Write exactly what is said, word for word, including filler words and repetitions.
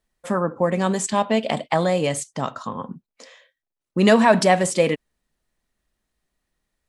for reporting on this topic at L A ist dot com. We know how devastated